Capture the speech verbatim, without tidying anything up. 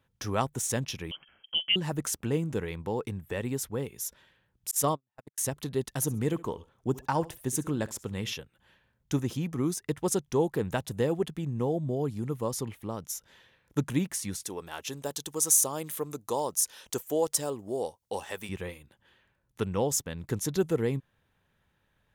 Throughout the century, people have explained the rainbow in various ways. Some have accepted it as a miracle without physical explanation. To the Hebrews, it was a token that there would be no more universal floods. The Greeks used to imagine that it was a sign from the gods to foretell war or heavy rain. The Norsemen considered the rainbow